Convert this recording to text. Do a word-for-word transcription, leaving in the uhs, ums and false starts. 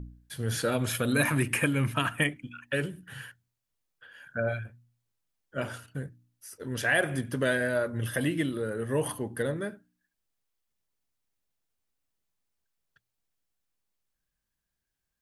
مش مش آه مش فلاح بيتكلم معاك. حلو. آه. آه. مش عارف، دي بتبقى من الخليج، ال- الرخ والكلام ده.